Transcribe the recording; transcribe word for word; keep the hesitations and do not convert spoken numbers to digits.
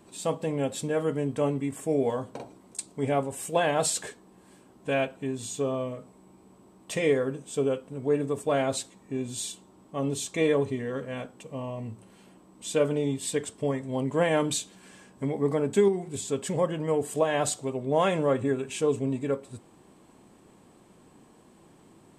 something that's never been done before. We have a flask that is uh, tiered so that the weight of the flask is on the scale here at um, seventy-six point one grams. And what we're going to do, this is a two hundred mil flask with a line right here that shows when you get up to the